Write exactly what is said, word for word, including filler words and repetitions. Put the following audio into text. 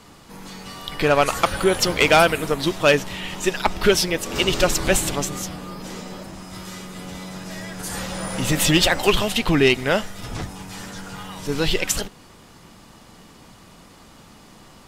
Okay, da war eine Abkürzung. Egal, mit unserem Subpreis sind Abkürzungen jetzt eh nicht das Beste, was uns... Die sind ziemlich aggro drauf, die Kollegen, ne? Sind solche extra...